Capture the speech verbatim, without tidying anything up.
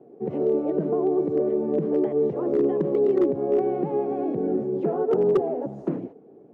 In the motion, that's your step for you. Hey, you're the best.